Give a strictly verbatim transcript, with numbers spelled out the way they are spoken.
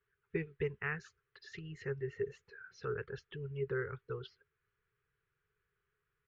We've been asked to cease and desist, so let us do neither of those.